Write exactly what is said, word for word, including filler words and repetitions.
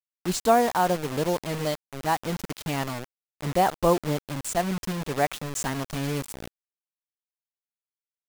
We started out of a little inlet and got into the channel, and that boat went in seventeen directions simultaneously.